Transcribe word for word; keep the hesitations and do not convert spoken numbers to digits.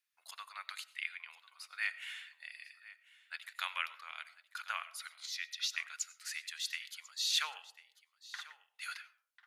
孤独な時っていうふうに思ってますので、えー、何か頑張ることがある方はそれに集中してガツンと成長していきましょう。ではでは。